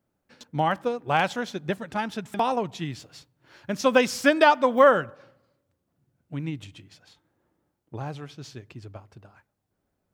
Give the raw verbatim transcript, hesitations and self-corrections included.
Martha, Lazarus at different times had followed Jesus. And so they send out the word, we need you, Jesus. Lazarus is sick. He's about to die.